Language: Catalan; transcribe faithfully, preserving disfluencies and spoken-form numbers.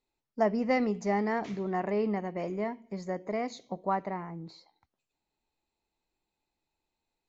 La vida mitjana d'una reina d'abella és de tres o quatre anys.